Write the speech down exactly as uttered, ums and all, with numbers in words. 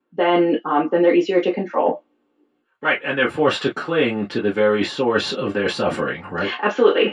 then um, then they're easier to control. Right, and they're forced to cling to the very source of their suffering, right? Absolutely.